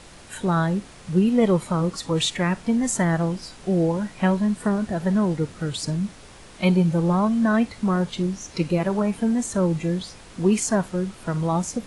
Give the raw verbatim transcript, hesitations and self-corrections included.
flight, we little folks were strapped in the saddles or held in front of an older person, and in the long night marches to get away from the soldiers we suffered from loss of